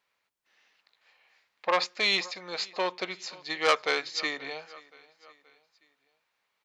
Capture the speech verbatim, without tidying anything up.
простые истины сто тридцать девятая серия.